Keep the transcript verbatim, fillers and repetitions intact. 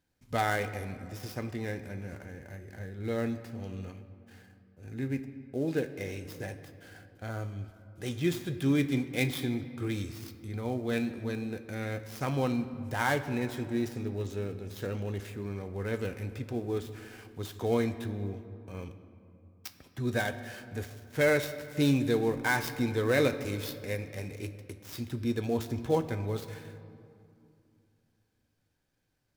by, and this is something I, I, I learned on a little bit older age, that um, they used to do it in ancient Greece. You know, when when uh, someone died in ancient Greece and there was a the ceremony, funeral or whatever, and people was was going to um, do that, the first thing they were asking the relatives, and, and it, it seemed to be the most important, was,